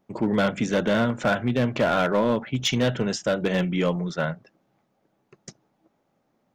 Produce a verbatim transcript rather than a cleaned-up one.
کنکور منفی زدم فهمیدم که اعراب هیچی نتونستن بهم بیاموزند.